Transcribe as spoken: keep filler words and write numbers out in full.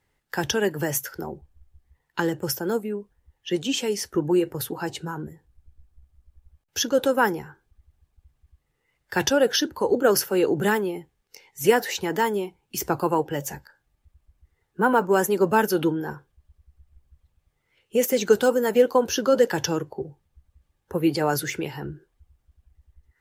Kaczorek westchnął, ale postanowił, że dzisiaj spróbuje posłuchać mamy. Przygotowania. Kaczorek szybko ubrał swoje ubranie, zjadł śniadanie i spakował plecak. Mama była z niego bardzo dumna. Jesteś gotowy na wielką przygodę, Kaczorku, powiedziała z uśmiechem.